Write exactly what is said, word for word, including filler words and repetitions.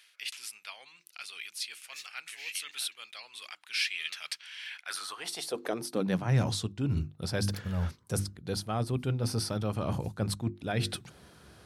echt diesen Daumen, also jetzt hier von Handwurzel bis über den Daumen so abgeschält hat. Also so richtig so ganz doll. Der war ja auch so dünn. Das heißt, genau. das, das war so dünn, dass es einfach auch, auch ganz gut leicht